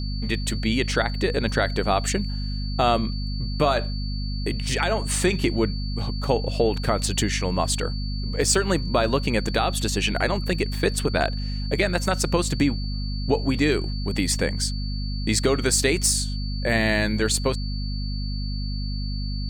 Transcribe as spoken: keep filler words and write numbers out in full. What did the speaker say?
it to be attractive, an attractive option. Um, but I don't think it would hold constitutional muster. Certainly by looking at the Dobbs decision, I don't think it fits with that. Again, that's not supposed to be what we do with these things. These go to the states, and they're supposed